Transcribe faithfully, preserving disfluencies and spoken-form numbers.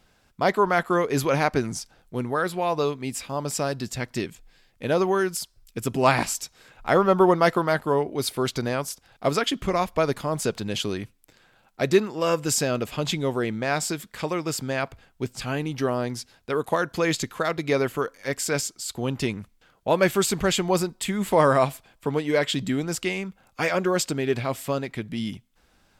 Micro Macro is what happens when Where's Waldo meets Homicide Detective. In other words, it's a blast. I remember when Micro Macro was first announced, I was actually put off by the concept initially. I didn't love the sound of hunching over a massive, colorless map with tiny drawings that required players to crowd together for excess squinting. While my first impression wasn't too far off from what you actually do in this game, I underestimated how fun it could be.